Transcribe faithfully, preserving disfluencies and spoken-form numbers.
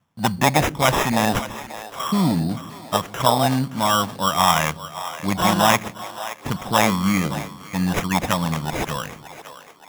The biggest question is, who of Cullen, Marv, or I would you like to play you in this retelling of the story?